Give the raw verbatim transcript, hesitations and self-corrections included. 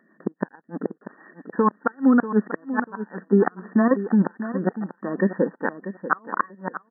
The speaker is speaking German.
Schon zwei Monate später war es die am schnellsten wachsende der Geschichte.